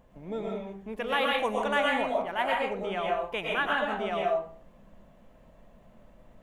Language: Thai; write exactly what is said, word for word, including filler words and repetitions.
มึงมึงจะไล่ให้คนมึงก็ไล่ให้หมดอย่าไล่ให้กูคนเดียวเก่งมากนะคนเดียว